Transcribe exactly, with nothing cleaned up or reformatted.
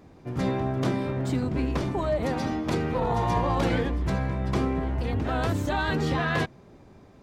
To be well, boy, in the sunshine.